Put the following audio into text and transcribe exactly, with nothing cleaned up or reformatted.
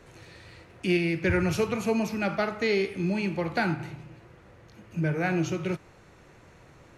Eh, pero nosotros somos una parte muy importante, ¿verdad? Nosotros